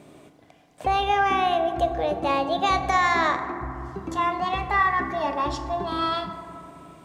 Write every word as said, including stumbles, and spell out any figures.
最後まで見てくれてありがとう。チャンネル登録よろしくね。